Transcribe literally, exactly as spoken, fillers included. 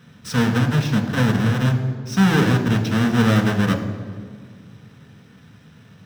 sau dată și ca urmare să o aprecieze la adevărat.